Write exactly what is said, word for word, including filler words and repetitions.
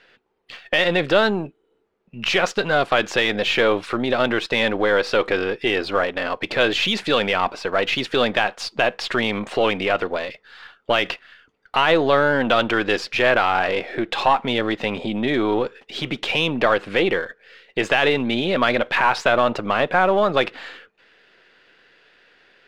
And they've done just enough, I'd say, in the show for me to understand where Ahsoka is right now, because she's feeling the opposite, right? She's feeling that that stream flowing the other way. Like, I learned under this Jedi who taught me everything he knew. He became Darth Vader. Is that in me? Am I going to pass that on to my Padawans? Like,